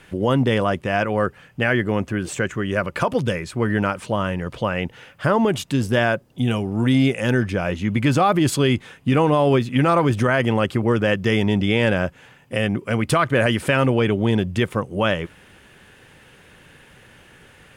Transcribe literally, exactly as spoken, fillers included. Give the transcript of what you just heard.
one day like that, or now you're going through the stretch where you have a couple days where you're not flying or playing. How much does that, you know, re-energize you? Because obviously you don't always, you're not always dragging like you were that day in Indiana. And, and we talked about how you found a way to win a different way.